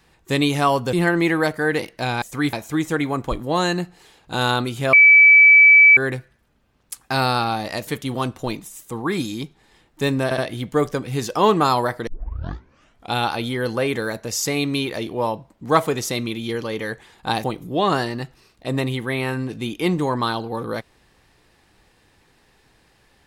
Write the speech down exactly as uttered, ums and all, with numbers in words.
Then he held the three hundred meter record, uh, three thirty-one point one. Um, he held uh, at fifty-one point three. Then the he broke the, his own mile record uh, a year later at the same meet, uh, well, roughly the same meet a year later, uh, zero point one. And then he ran the indoor mile world record